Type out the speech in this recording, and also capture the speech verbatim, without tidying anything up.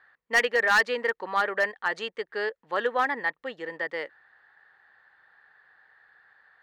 நடிகர் ராஜேந்திர குமாருடன் அஜித்துக்கு வலுவான நட்பு இருந்தது.